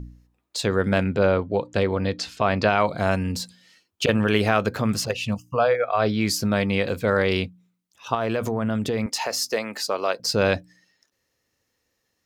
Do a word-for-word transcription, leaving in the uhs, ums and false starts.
to remember what they wanted to find out and generally how the conversation will flow. I use them only at a very high level when I'm doing testing because I like to